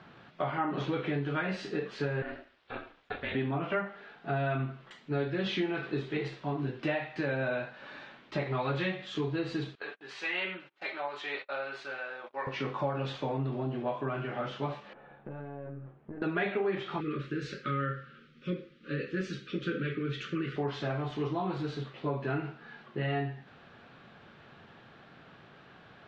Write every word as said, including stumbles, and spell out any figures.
a harmless looking device. It's a baby monitor. Um, now this unit is based on the DECT technology, so this is the same technology as uh, works your cordless phone, the one you walk around your house with. Um, the microwaves coming off this are pump, uh, this is pumped out microwaves twenty-four seven, so as long as this is plugged in, then